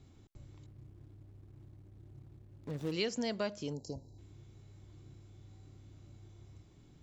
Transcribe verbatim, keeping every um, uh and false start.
железные ботинки